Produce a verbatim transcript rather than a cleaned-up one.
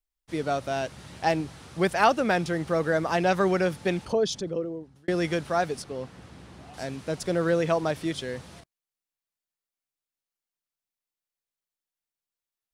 about that. And without the mentoring program, I never would have been pushed to go to a really good private school. And that's going to really help my future.